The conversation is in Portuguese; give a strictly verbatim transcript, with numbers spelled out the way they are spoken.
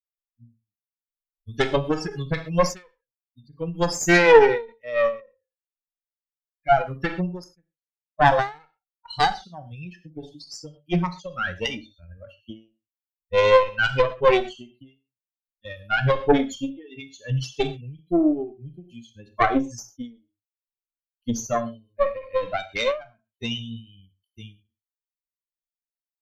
Não tem como você... Não tem como você... Não tem como você... É, cara, não tem como você falar racionalmente com pessoas que são irracionais. É isso, cara. Eu acho que é, na Realpolitik... É, na Realpolitik a gente, a gente tem muito, muito disso, né? De países que, que são é, é, da guerra, tem, tem